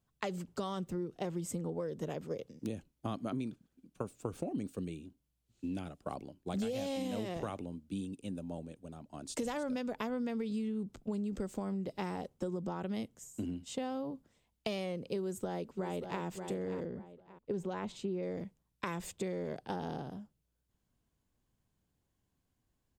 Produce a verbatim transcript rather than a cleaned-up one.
I've gone through every single word that I've written. Yeah. Um, I mean, per- performing for me, not a problem. Like yeah. I have no problem being in the moment when I'm on stage. Because I remember, I remember you when you performed at the Lobotomics mm-hmm. show, and it was like it was right like after. Right, right, right. It was last year after. Uh,